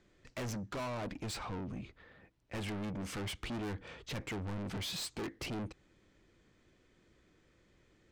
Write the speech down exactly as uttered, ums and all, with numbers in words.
as God is holy, as we read in First Peter chapter one, verses thirteen